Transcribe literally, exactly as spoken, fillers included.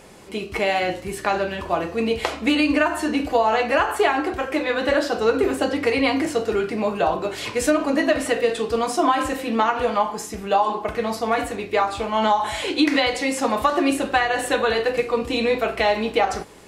che ti scaldano il cuore, quindi vi ringrazio di cuore. Grazie anche perché mi avete lasciato tanti messaggi carini anche sotto l'ultimo vlog e sono contenta vi sia piaciuto. Non so mai se filmarli o no questi vlog, perché non so mai se vi piacciono o no, invece insomma fatemi sapere se volete che continui, perché mi piace.